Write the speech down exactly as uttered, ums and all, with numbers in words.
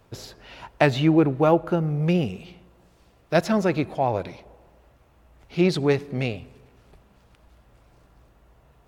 as you would welcome me. That sounds like equality. He's with me.